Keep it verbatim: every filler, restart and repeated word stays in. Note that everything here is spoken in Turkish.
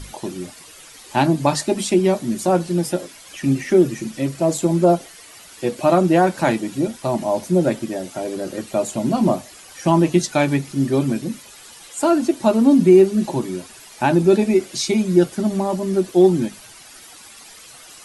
koruyor. Yani başka bir şey yapmıyor. Sadece mesela şimdi şöyle düşün. Enflasyonda e, paran değer kaybediyor. Tamam, altında belki değer kaybeder enflasyonda ama şu andaki hiç kaybettiğini görmedim. Sadece paranın değerini koruyor. Yani böyle bir şey yatırım mabında olmuyor.